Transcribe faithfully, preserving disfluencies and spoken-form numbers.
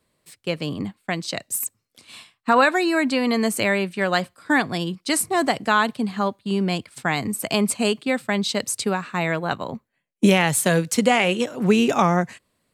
giving friendships. However you are doing in this area of your life currently, just know that God can help you make friends and take your friendships to a higher level. Yeah, so today we are